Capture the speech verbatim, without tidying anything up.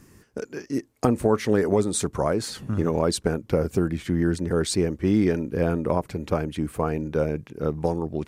Unfortunately, it wasn't a surprise. Mm-hmm. You know, I spent uh, thirty-two years in the R C M P, and, and oftentimes you find uh, uh, vulnerable